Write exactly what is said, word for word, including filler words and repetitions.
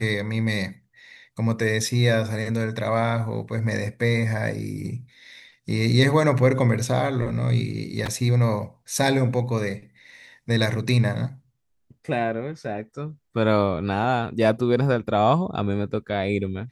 que a mí me, como te decía, saliendo del trabajo, pues me despeja y, y, y es bueno poder conversarlo, ¿no? Y, y así uno sale un poco de, de la rutina, ¿no? Claro, exacto. Pero nada, ya tú vienes del trabajo, a mí me toca irme.